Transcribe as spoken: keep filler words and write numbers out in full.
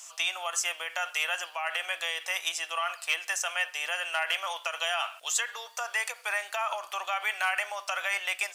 तीन वर्षीय बेटा धीरज बाड़े में गए थे। इसी दौरान खेलते समय धीरज नाड़ी में उतर गया। उसे डूबता देख प्रियंका और दुर्गा भी नाड़ी में उतर गई, लेकिन